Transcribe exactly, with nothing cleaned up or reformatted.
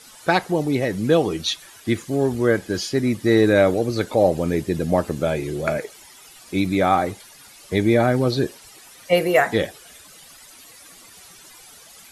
back when we had millage, before where the city did, uh, what was it called when they did the market value? Uh, A V I? A V I, was it? A V I. Yeah.